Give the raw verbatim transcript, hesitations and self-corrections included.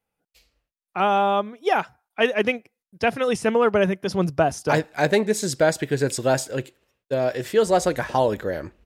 Um, yeah, I, I think definitely similar, but I think this one's best. I, I think this is best because it's less like uh, it feels less like a hologram.